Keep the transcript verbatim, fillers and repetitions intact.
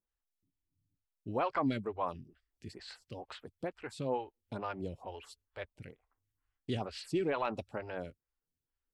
Welcome everyone. This is Talks with Petri Show, and I'm your host, Petri. We have a serial entrepreneur